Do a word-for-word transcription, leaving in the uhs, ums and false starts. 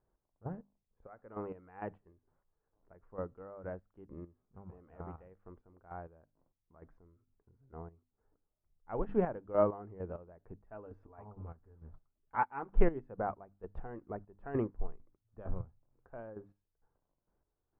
Right. So I could only imagine, like, for a girl that's getting oh them every day from some guy that likes them is annoying. I wish we had a girl on here though that could tell us, like, oh my goodness. I, I'm curious about like the turn, like the turning point. Definitely. Because